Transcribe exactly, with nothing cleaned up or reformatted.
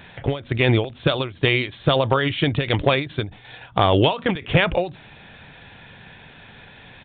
Once again, the Old Settlers Day celebration taking place. And uh, welcome to Camp Old